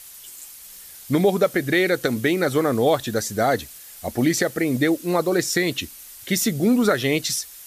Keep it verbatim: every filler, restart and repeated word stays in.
No Morro da Pedreira, também na zona norte da cidade, a polícia apreendeu um adolescente que, segundo os agentes,